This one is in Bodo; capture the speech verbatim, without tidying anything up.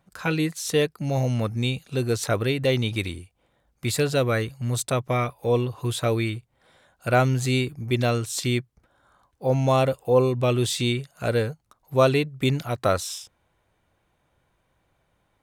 खालिद शेख म'हम्मदनि लोगो साब्रै दायनिगिरि, बिसोर जाबाय Mustafa al Hawsawi, Ramji Binalshibh, Ammar al Baluchi आरो वालिद बिन अताश।